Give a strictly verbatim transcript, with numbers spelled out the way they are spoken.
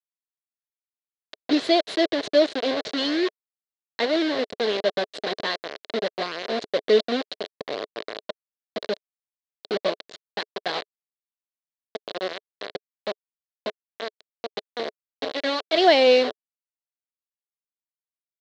You sit, sit and still for in between. I really know it's funny that that's my time in the lines, but there's no people talk about. You know, anyway.